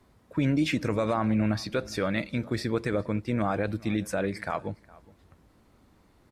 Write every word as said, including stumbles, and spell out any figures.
Quindi ci trovavamo in una situazione in cui si poteva continuare ad utilizzare il cavo.